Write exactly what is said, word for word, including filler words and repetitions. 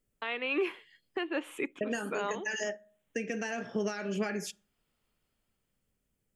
da situação. Não, tem que andar a, tem que andar a rodar os vários